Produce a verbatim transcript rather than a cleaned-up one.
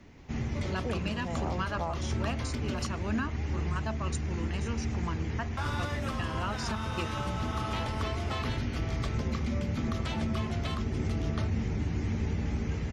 La primera formada pels suecs i la segona formada pels polonesos comandat pel general Sapieha.